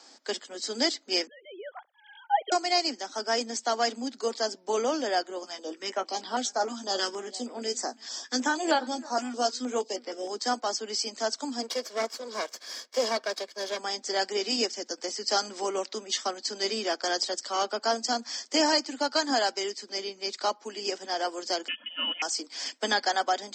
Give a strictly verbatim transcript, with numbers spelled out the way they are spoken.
Կրկնություններ միևնույն Ամենայնիվ նախագահի նստավայր մուտք գործած բոլոր լրագրողներն էլ մեկական հարց տալու հնարավորություն ունեցան։ Ընդհանուր առմամբ հարյուր վաթսուն րոպե տևողությամբ ասուլիսի ընթացքում հնչեց վաթսուն հարց, թե հակաճգնաժամային ծրագրերի եւ թե տնտեսության ոլորտում իշխանությունների իրականացրած քաղաքականության, թե հայ-թուրքական հարաբերությունների ներկա փուլի եւ հնարավոր զարգացումների մասին։ Բնականաբար